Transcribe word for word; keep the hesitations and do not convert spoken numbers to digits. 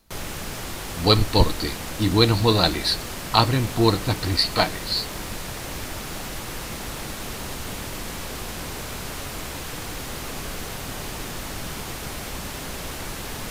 Buen porte y buenos modales abren puertas principales.